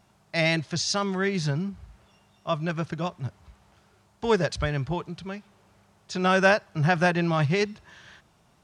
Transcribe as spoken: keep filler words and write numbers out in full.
And for some reason, I've never forgotten it. Boy, that's been important to me, to know that and have that in my head.